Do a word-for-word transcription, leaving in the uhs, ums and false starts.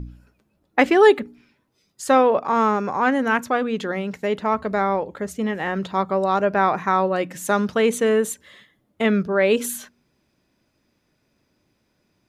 I feel like so um on And That's Why We Drink, they talk about, Christine and Em talk a lot about how like some places embrace